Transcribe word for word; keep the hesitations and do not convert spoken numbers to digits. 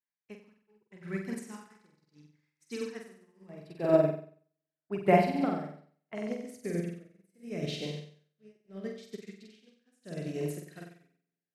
equitable and reconciled identity still has a long way to go. With that in mind, and in the spirit of reconciliation, we acknowledge the traditional custodians of country